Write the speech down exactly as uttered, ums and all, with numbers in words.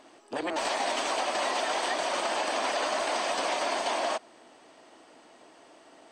Let me know.